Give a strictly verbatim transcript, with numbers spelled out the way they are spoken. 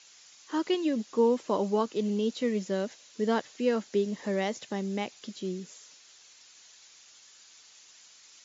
How can you go for a walk in a nature reserve without fear of being harassed by McKitchees?